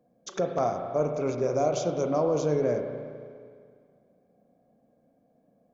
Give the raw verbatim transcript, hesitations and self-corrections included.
escapar per traslladar-se de nou a Zagreb.